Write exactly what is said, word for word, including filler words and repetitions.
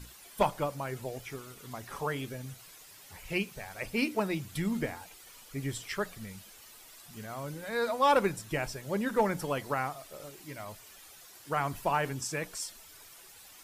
fuck up my Vulture or my Kraven. I hate that. I hate when they do that. They just trick me, you know. And a lot of it's guessing. When you're going into like round, uh, you know, round five and six,